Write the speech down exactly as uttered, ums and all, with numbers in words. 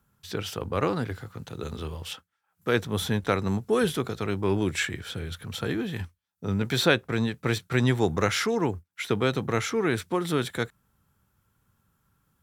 Министерства обороны, или как он тогда назывался, по этому санитарному поезду, который был лучший в Советском Союзе, написать про, не, про, про него брошюру, чтобы эту брошюру использовать как